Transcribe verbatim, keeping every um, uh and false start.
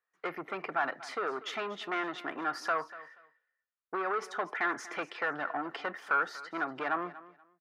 if you think about it too, change management, you know, so we always told parents take care of their own kid first, you know, get them